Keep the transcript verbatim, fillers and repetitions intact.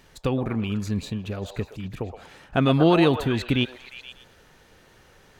still remains in Saint Giles Cathedral, a memorial to his great